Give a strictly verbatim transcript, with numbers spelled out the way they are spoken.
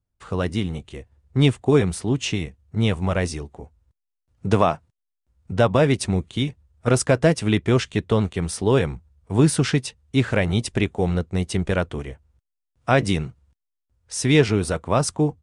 В холодильнике, ни в коем случае не в морозилку. два. Добавить муки, раскатать в лепешки тонким слоем, высушить и хранить при комнатной температуре. один. Свежую закваску